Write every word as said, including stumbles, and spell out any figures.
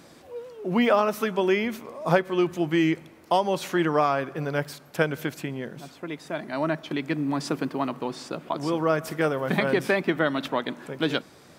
We honestly believe Hyperloop will be almost free to ride in the next ten to fifteen years. That's really exciting. I want to actually get myself into one of those uh, pods. We'll ride together, my friend. Thank you. Thank you very much, Morgan. Thank Pleasure. You.